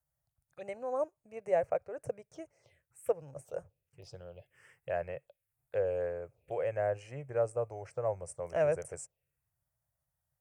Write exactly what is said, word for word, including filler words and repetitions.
Önemli olan bir diğer faktörü tabii ki savunması. Kesin öyle. Yani e, bu enerjiyi biraz daha doğuştan almasını alıyoruz evet. Efes.